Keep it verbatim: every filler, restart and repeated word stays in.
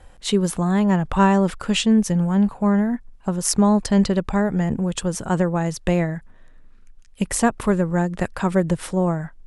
She was lying on a pile of cushions in one corner of a small tented apartment which was otherwise bare, except for the rug that covered the floor.